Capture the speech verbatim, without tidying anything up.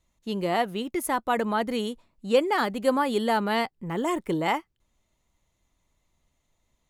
இங்க வீட்டு சாப்பாடு மாதிரி எண்ணெய் அதிகமா இல்லாம நல்லா இருக்குல்ல.